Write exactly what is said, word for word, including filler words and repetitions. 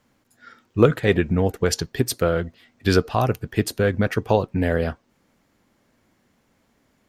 Located northwest of Pittsburgh, it is a part of the Pittsburgh metropolitan area.